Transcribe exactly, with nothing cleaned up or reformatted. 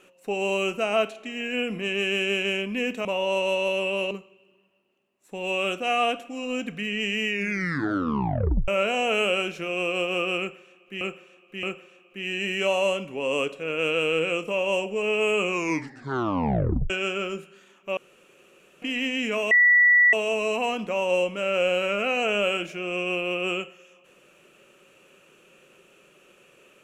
for that dear minute all, for that would be pleasure be, be, beyond whate'er the world can give, uh, beyond all measure.